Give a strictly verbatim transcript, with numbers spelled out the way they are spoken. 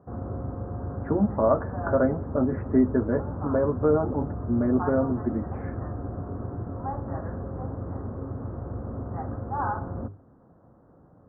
June Park grenzt an die Städte West Melbourne und Melbourne Village.